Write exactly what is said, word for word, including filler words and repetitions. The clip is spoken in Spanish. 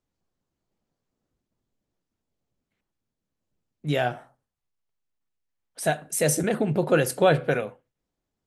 Ya. O sea, se asemeja un poco al squash, pero